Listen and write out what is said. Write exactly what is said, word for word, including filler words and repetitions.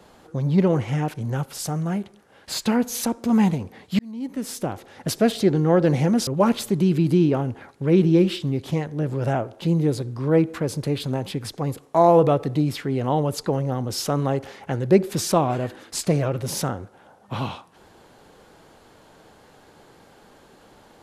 when you don't have enough sunlight, start supplementing. You need this stuff, especially in the Northern Hemisphere. Watch the D V D on radiation you can't live without. Jeannie does a great presentation on that. She explains all about the D three and all what's going on with sunlight and the big facade of stay out of the sun. Oh.